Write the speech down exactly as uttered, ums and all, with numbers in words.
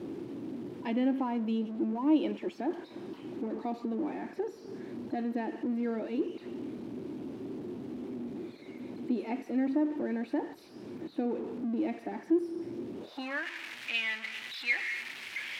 Identify the y-intercept, where it crosses the y-axis. That is at zero, eight. The x-intercept, or intercepts, so the x-axis, here and here.